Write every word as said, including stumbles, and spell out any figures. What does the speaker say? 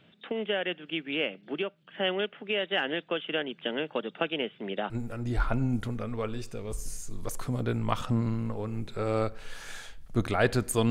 통제 아래 두기 위해 무력 사용을 포기하지 않을 것이라는 입장을 거듭 확인했습니다. An die Hand und dann überlegt er, was, was können wir denn machen und äh, begleitet so